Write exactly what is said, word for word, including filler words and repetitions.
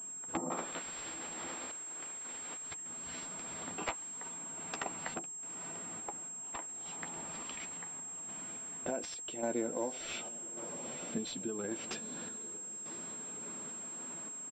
That's the carrier off. It should be left.